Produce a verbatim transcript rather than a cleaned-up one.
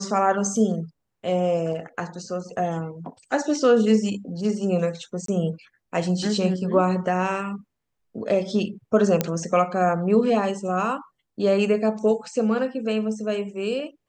falaram assim, é, as pessoas, é, as pessoas dizi- diziam, né, que, tipo assim, a gente tinha que Uhum. guardar, é que, por exemplo, você coloca mil reais lá, e aí daqui a pouco, semana que vem, você vai ver.